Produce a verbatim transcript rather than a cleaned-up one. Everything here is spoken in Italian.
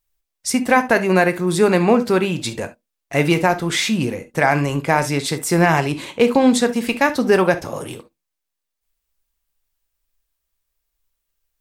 Si tratta di una reclusione molto rigida. È vietato uscire, tranne in casi eccezionali e con un certificato derogatorio.